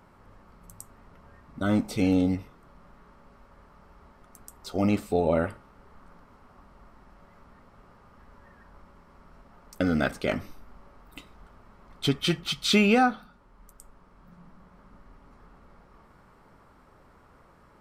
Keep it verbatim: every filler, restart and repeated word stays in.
nineteen, twenty-four, and then that's game. Ch-ch-ch-chia.